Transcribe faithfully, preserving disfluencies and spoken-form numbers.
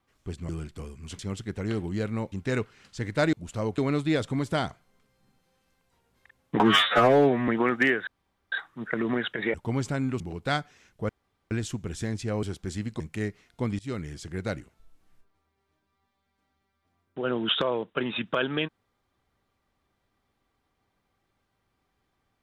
pues no ha ido del todo. Nuestro señor secretario de Gobierno, Quintero. Secretario, Gustavo, qué buenos días, ¿cómo está? Gustavo, muy buenos días. Un saludo muy especial. ¿Cómo están los Bogotá? ¿Cuál es su presencia o específico? ¿En qué condiciones, secretario? Bueno, Gustavo, principalmente